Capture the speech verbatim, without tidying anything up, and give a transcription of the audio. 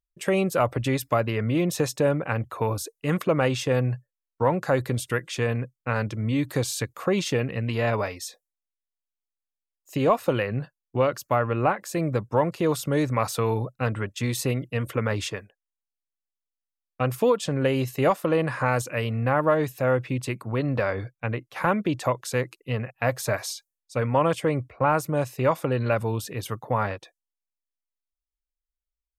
Citrines are produced by the immune system and cause inflammation, bronchoconstriction, and mucus secretion in the airways. Theophylline works by relaxing the bronchial smooth muscle and reducing inflammation. Unfortunately, theophylline has a narrow therapeutic window and it can be toxic in excess, so monitoring plasma theophylline levels is required.